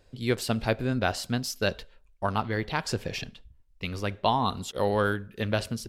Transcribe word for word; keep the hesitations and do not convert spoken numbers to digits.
You have some type of investments that are not very tax efficient, things like bonds or investments